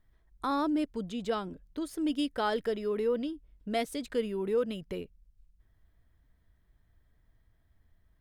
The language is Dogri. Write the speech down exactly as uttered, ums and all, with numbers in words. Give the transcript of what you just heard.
हां में पुज्जी जाह्ङ तुस मिगी काल करी ओड़ेओ नी मैसेज करी ओड़ेओ नेईं ते